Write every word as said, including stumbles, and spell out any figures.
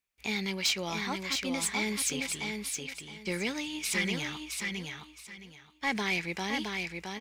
And I wish you all and health, happiness, all and, happiness safety. and safety. You're really signing out. Signing out. Signing out. Bye bye everybody. Bye bye everybody.